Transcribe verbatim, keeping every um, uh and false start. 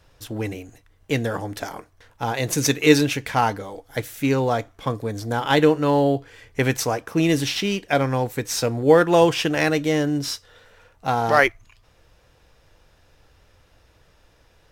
winning in their hometown. Uh, and since it is in Chicago, I feel like Punk wins. Now, I don't know if it's like clean as a sheet. I don't know if it's some Wardlow shenanigans. Uh, right.